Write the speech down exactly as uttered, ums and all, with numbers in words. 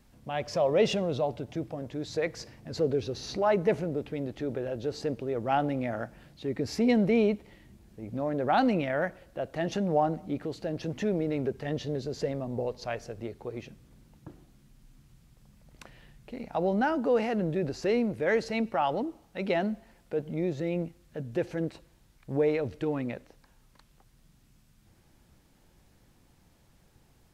My acceleration resulted two point two six, and so there's a slight difference between the two, but that's just simply a rounding error. So you can see indeed, ignoring the rounding error, that tension one equals tension two, meaning the tension is the same on both sides of the equation. Okay, I will now go ahead and do the same, very same problem, again, but using a different way of doing it.